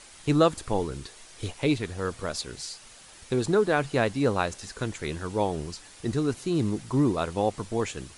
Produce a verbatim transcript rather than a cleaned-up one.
He loved Poland. He hated her oppressors. There was no doubt he idealized his country and her wrongs until the theme grew out of all proportion.